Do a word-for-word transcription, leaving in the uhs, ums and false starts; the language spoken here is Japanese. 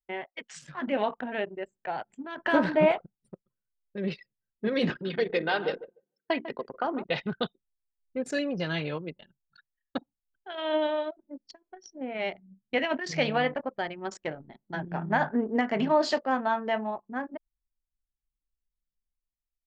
え、え、ツナでわかるんですか？ツナそう缶で？海、海の匂いってなんで臭いってことかみたいな。え、そういう意味じゃないよみたいな。うーん、めっちゃおかしい。いや、でも確かに言われたことありますけどね。うなんか、な、ん。なんか日本食は何でも、何で